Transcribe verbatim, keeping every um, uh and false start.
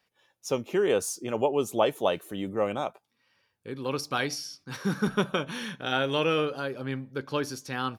So I'm curious, you know, what was life like for you growing up? A lot of space, a lot of. I, I mean, the closest town